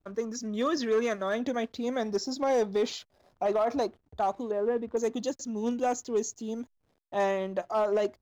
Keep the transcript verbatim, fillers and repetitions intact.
something. This Mew is really annoying to my team, and this is why I wish I got like Taku Lele, because I could just Moonblast through his team, and uh, like